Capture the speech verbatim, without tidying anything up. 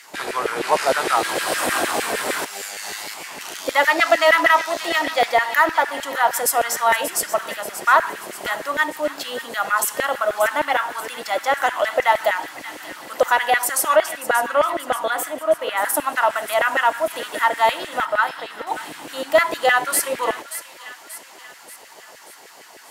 Tidak hanya bendera merah putih yang dijajakan, tapi juga aksesoris lain seperti ketupat, gantungan kunci, hingga masker berwarna merah putih dijajakan oleh pedagang. Untuk harga aksesoris dibanderol lima belas ribu rupiah, sementara bendera merah putih dihargai lima belas ribu hingga tiga ratus ribu rupiah.